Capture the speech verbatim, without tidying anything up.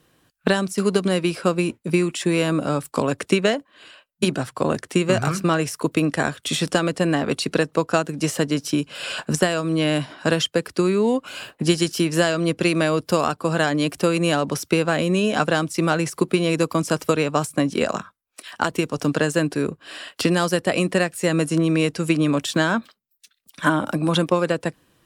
V rámci hudobnej výchovy vyučujem v kolektíve, iba v kolektíve uh-huh. a v malých skupinkách. Čiže tam je ten najväčší predpoklad, kde sa deti vzájomne rešpektujú, kde deti vzájomne príjmajú to, ako hrá niekto iný alebo spieva iný a v rámci malých skupiniek dokonca tvoria vlastné diela. A tie potom prezentujú. Čiže naozaj tá interakcia medzi nimi je tu výnimočná. A ak môžem povedať, tak